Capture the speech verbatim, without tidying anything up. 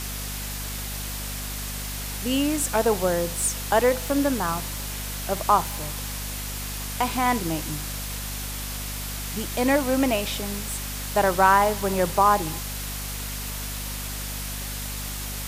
These are the words uttered from the mouth of Offred, a handmaiden. The inner ruminations that arrive when your body